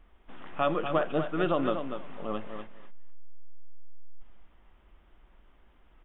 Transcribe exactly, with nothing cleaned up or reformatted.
How much How wetness much there is on them. Really.